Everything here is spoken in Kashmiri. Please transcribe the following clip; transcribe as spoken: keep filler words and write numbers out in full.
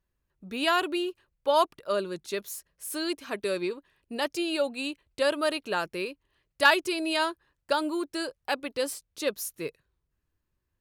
بی آر بی پوپڈ ٲلوٕ چِپس سۭتۍ ہٹٲوِو نَٹی یوگی ٹٔرمٔرک لاتے ، ٹایٹینِیا کنگو تہٕ اٮ۪پِِٹس چپس تہِ۔